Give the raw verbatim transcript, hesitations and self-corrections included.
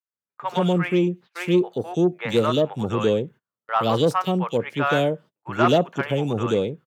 মুখ্যমন্ত্ৰী শ্ৰী অশোক গেহলট মহোদয়, ৰাজস্থান পত্ৰিকাৰ গোলাপ কোঠাৰী মহোদয়,